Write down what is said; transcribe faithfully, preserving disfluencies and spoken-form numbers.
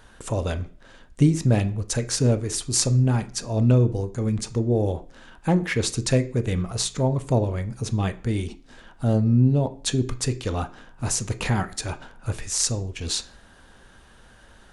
for them. These men would take service with some knight or noble going to the war, anxious to take with him as strong a following as might be, and not too particular as to the character of his soldiers.